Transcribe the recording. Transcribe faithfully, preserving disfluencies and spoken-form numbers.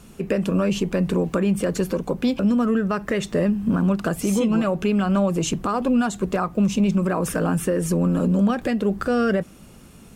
Pentru noi și pentru părinții acestor copii, numărul va crește mai mult ca sigur, sigur. Nu ne oprim la nouăzeci și patru, n-aș putea acum și nici nu vreau să lansez un număr, pentru că